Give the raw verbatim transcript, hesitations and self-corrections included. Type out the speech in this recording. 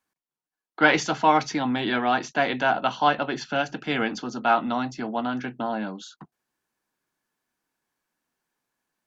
Greatest authority on meteorites stated that the height of its first appearance was about ninety or one hundred miles.